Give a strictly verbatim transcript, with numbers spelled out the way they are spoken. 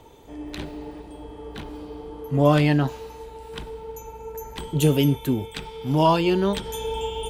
Muoiono. Gioventù. Muoiono